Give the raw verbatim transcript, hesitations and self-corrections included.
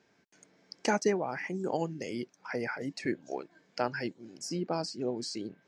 家姐話興安里係喺屯門，但係唔知巴士路線